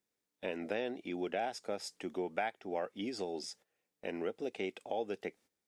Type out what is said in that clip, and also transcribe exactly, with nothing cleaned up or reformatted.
And then he would ask us to go back to our easels and replicate all the te-